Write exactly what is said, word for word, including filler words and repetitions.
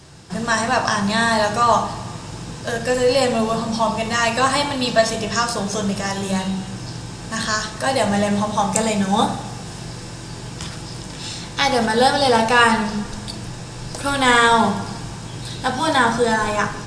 ขึ้นมาให้แบบอ่านง่ายแล้วก็เออก็จะเรียนรู้พร้อมๆกันได้ก็ให้มันมีประสิทธิภาพสูงสุดในการเรียนนะคะก็เดี๋ยวมาเรียนพร้อมๆกันเลยเนาะอ่ะเดี๋ยวมาเริ่มเลยละกัน pronoun แล้ว pronoun คืออะไรอะ